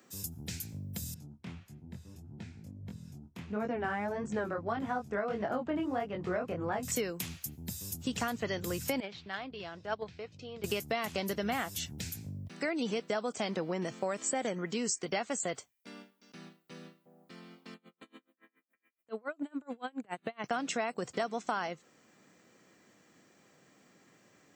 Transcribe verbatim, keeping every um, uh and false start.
Northern Ireland's number one held throw in the opening leg and broke in leg two. He confidently finished ninety on double fifteen to get back into the match. Gurney hit double ten to win the fourth set and reduced the deficit. The world number one got back on track with double five.